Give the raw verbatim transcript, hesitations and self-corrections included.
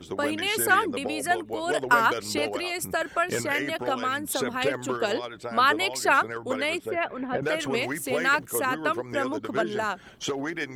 पहिनेसँ division core आ क्षेत्रीय स्तर पर सैन्य कमान सम्हारि चुकल मानेकशॉ उन्नैस सए उनहत्तरि मे सेनाक सातम प्रमुख बनलाह।